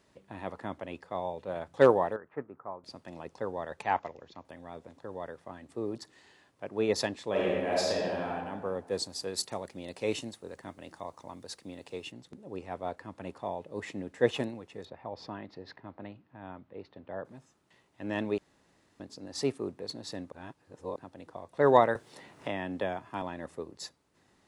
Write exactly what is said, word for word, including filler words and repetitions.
I have a company called uh, Clearwater. It should be called something like Clearwater Capital or something rather than Clearwater Fine Foods. But we essentially invest in a number of businesses, telecommunications with a company called Columbus Communications. We have a company called Ocean Nutrition, which is a health sciences company uh, based in Dartmouth. And then we have in the seafood business in a company called Clearwater and uh, Highliner Foods.